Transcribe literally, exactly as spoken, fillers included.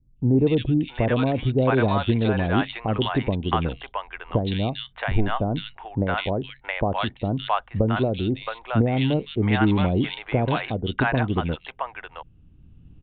നിരവധി പരമാധികാര രാജ്യങ്ങളുമായി അതിർത്തി പങ്കിടുന്നു. ചൈന, ഭൂട്ടാൻ, നേപ്പാൾ, പാകിസ്ഥാൻ, ബംഗ്ലാദേശ്, മ്യാൻമർ എന്നിവയുമായി കര അതിർത്തി പങ്കിടുന്നു.